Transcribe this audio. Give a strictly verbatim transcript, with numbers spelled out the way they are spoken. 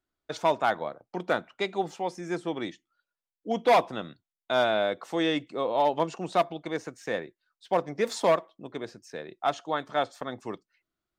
mas falta agora. Portanto, o que é que eu vos posso dizer sobre isto? O Tottenham, uh, que foi aí... Oh, vamos começar pelo cabeça de série. O Sporting teve sorte no cabeça de série. Acho que o Eintracht de Frankfurt